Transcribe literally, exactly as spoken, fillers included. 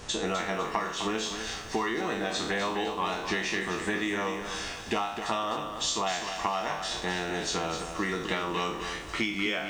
And I have a parts list for you, and that's available on j schaefer video dot com slash products, and it's a free download P D F.